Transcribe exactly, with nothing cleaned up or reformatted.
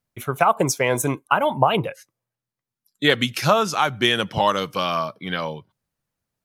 for Falcons fans, and I don't mind it. Yeah, because I've been a part of, uh, you know,